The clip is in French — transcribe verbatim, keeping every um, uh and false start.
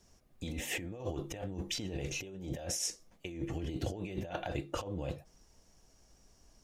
Il fut mort aux Thermopyles avec Léonidas et eut brûlé Drogheda avec Cromwell.